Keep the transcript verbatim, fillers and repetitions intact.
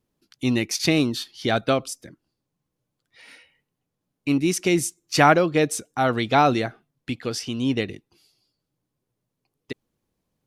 In exchange, he adopts them. In this case, Yaro gets a regalia because he needed it.